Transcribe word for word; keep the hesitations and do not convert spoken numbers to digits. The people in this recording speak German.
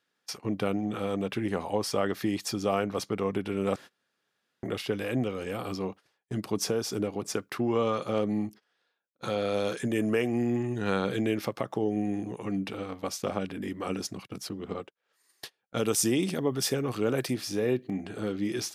und dann äh, natürlich auch aussagefähig zu sein, was bedeutet denn das, an der Stelle ändere, ja, also im Prozess, in der Rezeptur, ähm, äh, in den Mengen, äh, in den Verpackungen und äh, was da halt eben alles noch dazu gehört. Äh, das sehe ich aber bisher noch relativ selten. Äh, wie ist